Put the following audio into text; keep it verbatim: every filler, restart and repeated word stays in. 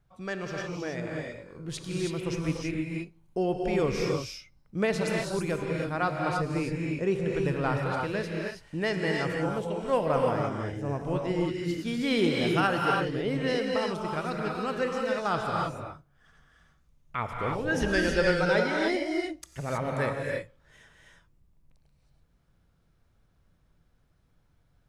μένος, ας πούμε, σκυλί μες στο σπίτι, ο οποίος μέσα στη φούρια του και τη χαρά του να σε δει ρίχνει πέντε γλάστρες και λες ναι, ναι, αυτό μες στο πρόγραμμα είναι. Θα μου πω ότι σκυλί είναι, χάρηκε που με είδε, πάνω στη χαρά του με την ώρα ρίξει μια γλάστρα. Αυτό όμως δεν σημαίνει ότι έπρεπε να γίνει. Καταλάβατε.